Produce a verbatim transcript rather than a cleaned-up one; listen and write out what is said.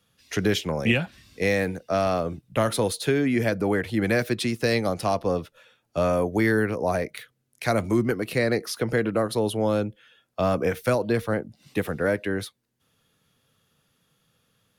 traditionally. Yeah. In um, Dark Souls two, you had the weird human effigy thing on top of uh, weird, like, kind of movement mechanics compared to Dark Souls one. Um, it felt different, different directors.